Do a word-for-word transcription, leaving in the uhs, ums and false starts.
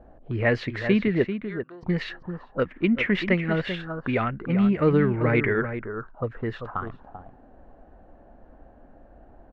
He has succeeded at the business of interesting us beyond any other writer of his time.